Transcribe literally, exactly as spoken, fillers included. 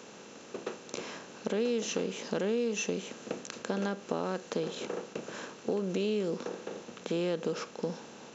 Рыжий, рыжий, конопатый убил дедушку.